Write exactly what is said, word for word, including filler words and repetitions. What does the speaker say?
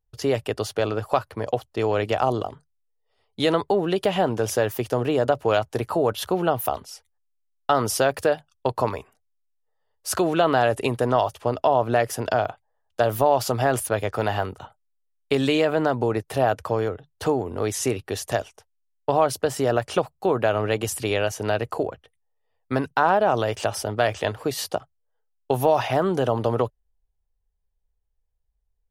biblioteket och spelade schack med åttioåriga Allan. Genom olika händelser fick de reda på att rekordskolan fanns. Ansökte och kom in. Skolan är ett internat på en avlägsen ö där vad som helst verkar kunna hända. Eleverna bor i trädkojor, torn och i cirkustält och har speciella klockor där de registrerar sina rekord. Men är alla i klassen verkligen schyssta? Och vad händer om de råkar